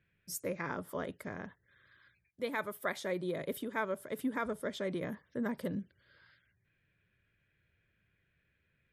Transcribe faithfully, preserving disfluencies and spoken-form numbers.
they have like uh, they have a fresh idea. If you have a if you have a fresh idea, then that can